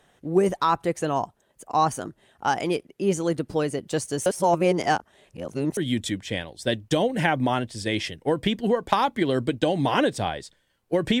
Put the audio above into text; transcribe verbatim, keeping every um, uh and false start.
with optics and all. It's awesome. Uh, and it easily deploys it just as solving uh, for YouTube channels that don't have monetization, or people who are popular but don't monetize, or people